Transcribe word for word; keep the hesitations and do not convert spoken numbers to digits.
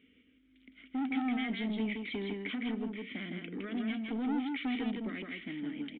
One can imagine these two covered with sand running up the warm street in the bright sunlight.